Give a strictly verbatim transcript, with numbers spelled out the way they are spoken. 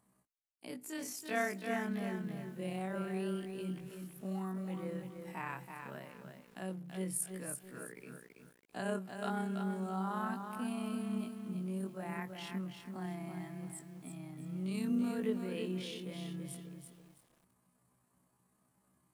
It's a start down a very informative pathway of discovery, of unlocking new action plans and new motivations